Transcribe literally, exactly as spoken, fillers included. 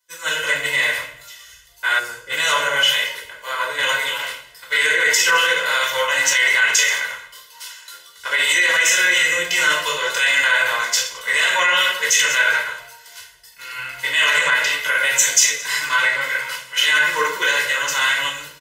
ഇത് നല്ല ട്രെൻഡിങ് ആയിരുന്നു. പിന്നെ നമ്മുടെ പ്രശ്നമായി അപ്പോൾ അത് ഇളകി. അപ്പോൾ ഇതൊക്കെ വെച്ചിട്ടുള്ള ഫോട്ടോ ഞാൻ സൈഡിൽ കാണിച്ചേക്കാം. അപ്പോൾ ഇത് പൈസ ഇരുന്നൂറ്റി നാൽപ്പത് എത്രയും ഉണ്ടായിരുന്നു വാങ്ങിച്ചപ്പോൾ. ഇത് ഞാൻ കുറേ വെച്ചിട്ടുണ്ടായിരുന്നു. പിന്നെ ഇളകി മാറ്റി ട്രെൻഡ് അനുസരിച്ച് മാറിക്കൊണ്ടിരുന്നു. പക്ഷെ ഞാൻ കൊടുക്കൂല, ഞങ്ങളുടെ സാധനങ്ങളൊന്നും